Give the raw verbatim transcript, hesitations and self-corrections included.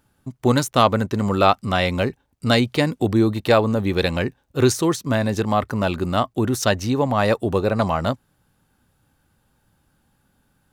പുനഃസ്ഥാപനത്തിനുമുള്ള നയങ്ങൾ നയിക്കാൻ ഉപയോഗിക്കാവുന്ന വിവരങ്ങൾ റിസോഴ്സ് മാനേജർമാർക്ക് നൽകുന്ന ഒരു സജീവമായ ഉപകരണമാണ്